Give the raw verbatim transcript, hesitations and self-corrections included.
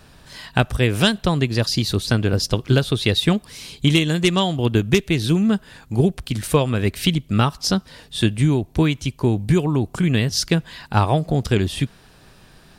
Après vingt ans d'exercice au sein de l'association, il est l'un des membres de B P Zoom, groupe qu'il forme avec Philippe Martz. Ce duo poético-burlo-clunesque a rencontré le succès